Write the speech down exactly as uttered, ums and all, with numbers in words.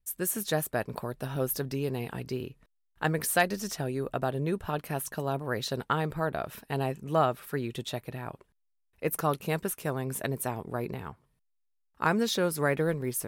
This is Jess Betancourt, the host of D N A I D. I'm excited to tell you about a new podcast collaboration I'm part of, and I'd love for you to check it out. It's called Campus Killings, and it's out right now. I'm the show's writer and researcher.